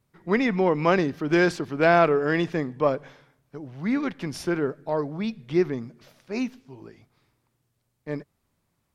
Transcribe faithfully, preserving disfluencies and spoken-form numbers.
we need more money for this or for that or, or anything, but that we would consider, are we giving faithfully? And